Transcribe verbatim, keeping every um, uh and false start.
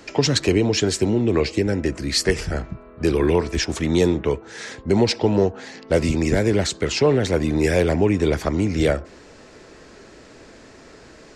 Las cosas que vemos en este mundo nos llenan de tristeza, de dolor, de sufrimiento. Vemos como la dignidad de las personas, la dignidad del amor y de la familia